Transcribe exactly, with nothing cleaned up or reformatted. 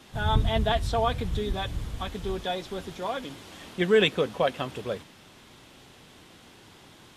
um, and that so I could do that. I could do a day's worth of driving. You really could, quite comfortably.